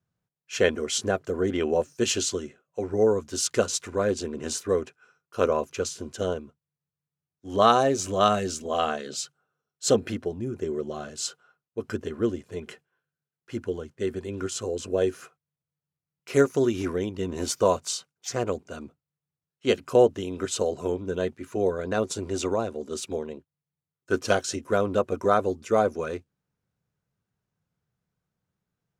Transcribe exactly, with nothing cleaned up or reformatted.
Shandor snapped the radio off viciously, a roar of disgust rising in his throat, cut off just in time. Lies, lies, lies. Some people knew they were lies. What could they really think? People like David Ingersoll's wife. Carefully he reined in his thoughts, channeled them. He had called the Ingersoll home the night before, announcing his arrival this morning. The taxi ground up a graveled driveway.